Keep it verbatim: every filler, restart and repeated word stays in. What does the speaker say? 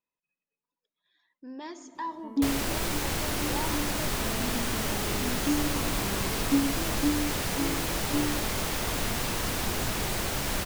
Mass aɣ ugafa Natalia Meslay.